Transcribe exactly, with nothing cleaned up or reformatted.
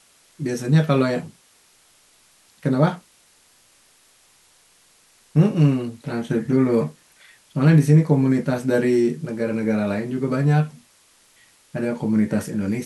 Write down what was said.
Biasanya kalau yang kenapa? Mm-mm, translate dulu. Soalnya di sini komunitas dari negara-negara lain juga banyak. Ada komunitas Indonesia.